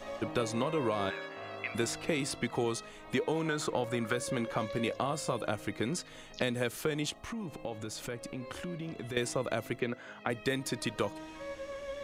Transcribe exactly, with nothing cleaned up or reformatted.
does not arrive in this case because the owners of the investment company are South Africans and have furnished proof of this fact, including their South African identity document.